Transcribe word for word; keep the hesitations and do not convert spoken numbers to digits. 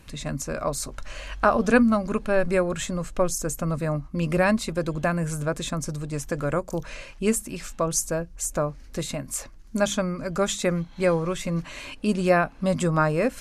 tysięcy osób. A odrębną grupę Białorusinów w Polsce stanowią migranci. Według danych z dwa tysiące dwudziestego roku jest ich w Polsce sto tysięcy. Naszym gościem Białorusin Ilja Medjumajew,